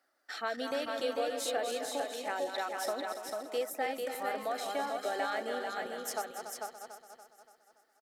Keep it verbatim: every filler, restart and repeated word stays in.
हामीले केवल शरीरको ख्याल राख्छौं, त्यसलाई धर्मस्य गलानी भनिन्छ।